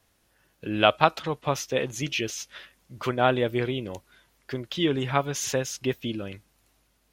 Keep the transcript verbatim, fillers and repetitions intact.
La patro poste edziĝis kun alia virino, kun kiu li havis ses gefilojn.